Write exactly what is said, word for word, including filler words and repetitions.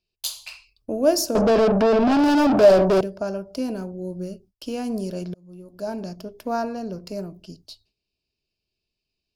Uweso obedo dul ma neno ber bedo pa lutino awobe ki anyira i lobo Uganda tutwal lutino kic.